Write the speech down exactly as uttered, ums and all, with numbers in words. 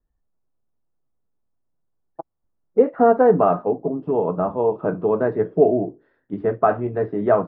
诶，他在码头工作，然后很多那些货物，以前搬运那些药